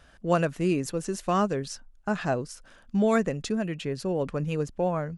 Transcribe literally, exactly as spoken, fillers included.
One of these was his father's, a house more than two hundred years old when he was born.